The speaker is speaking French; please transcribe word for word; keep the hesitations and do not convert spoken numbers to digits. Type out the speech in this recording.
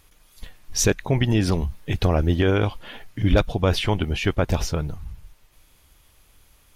Cette combinaison, étant la meilleure, eut l'approbation de Monsieur Patterson.